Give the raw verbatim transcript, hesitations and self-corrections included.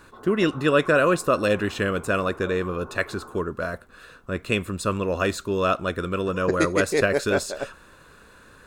Do you, do you like that? I always thought Landry Shamet sounded like the name of a Texas quarterback. Like came from some little high school out in like in the middle of nowhere, West Texas.